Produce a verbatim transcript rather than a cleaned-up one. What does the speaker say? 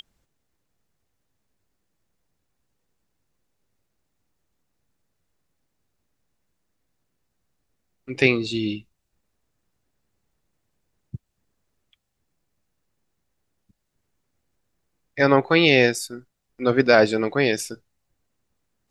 Entendi. Eu não conheço. Novidade, eu não conheço.